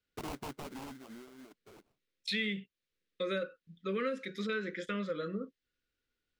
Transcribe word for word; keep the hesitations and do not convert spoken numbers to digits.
Sí, o sea, lo bueno es que tú sabes de qué estamos hablando.